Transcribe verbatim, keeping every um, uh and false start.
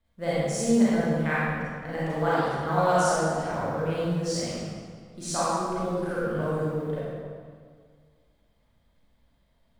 Then, seeing that nothing happened, and that the light and all outside the tower remained the same, he softly pulled the curtain over the window.